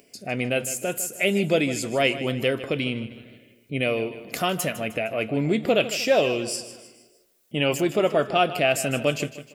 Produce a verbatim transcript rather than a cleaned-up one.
I mean, that's that's anybody's right when they're putting, you know, content like that. Like when we put up shows, you know, if we put up our podcast and a bunch of